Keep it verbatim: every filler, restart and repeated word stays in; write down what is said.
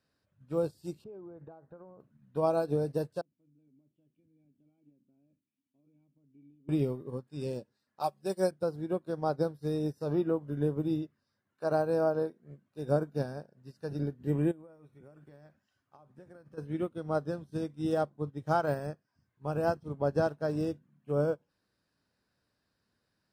जो सीखे हुए डॉक्टरों द्वारा जो है जच्चा चलाया जाता है और यहाँ पर डिलीवरी हो, होती है। आप देख रहे हैं तस्वीरों के माध्यम से सभी लोग डिलीवरी कराने वाले के घर के हैं, जिसका डिलीवरी हुआ है उसके घर के हैं। आप देख रहे हैं तस्वीरों के माध्यम से कि ये आपको दिखा रहे हैं मरियातपुर बाजार का ये जो है